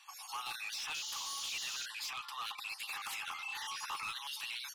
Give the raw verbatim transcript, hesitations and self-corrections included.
El salto, quiere ver el salto a la política nacional. Hablaremos de ello.